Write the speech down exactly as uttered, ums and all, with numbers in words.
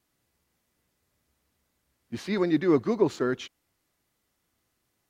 You see, when you do a Google search,